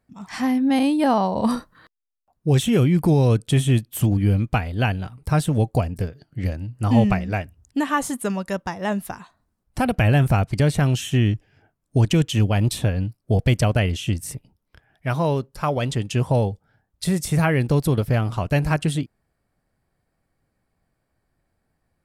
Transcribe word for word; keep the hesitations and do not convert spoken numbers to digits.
吗？还没有。我是有遇过就是组员摆烂啦，他是我管的人然后摆烂、嗯、那他是怎么个摆烂法？他的摆烂法比较像是我就只完成我被交代的事情，然后他完成之后就是其他人都做得非常好，但他就是